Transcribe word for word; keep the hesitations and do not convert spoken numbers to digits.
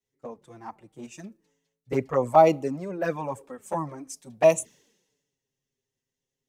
to an application. They provide the new level of performance to best